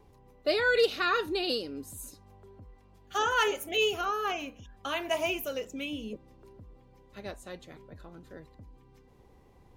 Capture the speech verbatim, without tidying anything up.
They already have names. Hi, it's me. Hi. I'm the Hazel. It's me. I got sidetracked by Colin Firth.